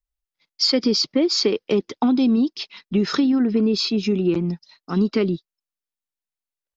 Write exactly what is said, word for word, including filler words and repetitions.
Cette espèce est endémique du Frioul-Vénétie julienne en Italie.